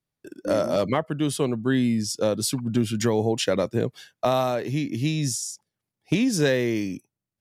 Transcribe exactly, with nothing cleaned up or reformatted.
uh, uh, my producer on the Breeze, uh, the super producer Joel Holt, shout out to him. Uh, he he's he's a